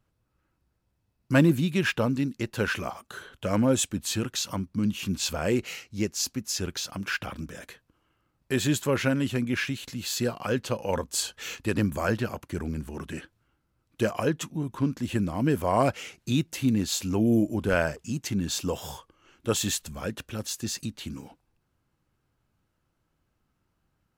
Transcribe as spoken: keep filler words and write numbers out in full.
Meine Wiege stand in Etterschlag, damals Bezirksamt München zwei, jetzt Bezirksamt Starnberg. Es ist wahrscheinlich ein geschichtlich sehr alter Ort, der dem Walde abgerungen wurde. Der alturkundliche Name war Etinisloh oder Etinisloch. Das ist Waldplatz des Etino.